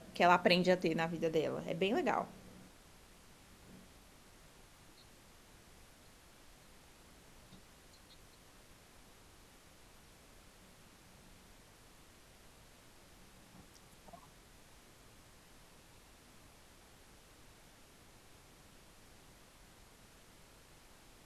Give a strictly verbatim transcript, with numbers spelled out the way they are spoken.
que ela aprende a ter na vida dela. É bem legal.